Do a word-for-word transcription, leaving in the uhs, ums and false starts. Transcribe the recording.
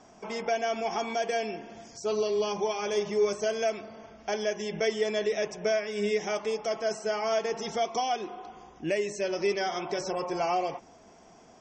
حبيبنا محمدا صلى الله عليه وسلم الذي بين لأتباعه حقيقة السعادة فقال: ليس الغنى عن كثرة العرب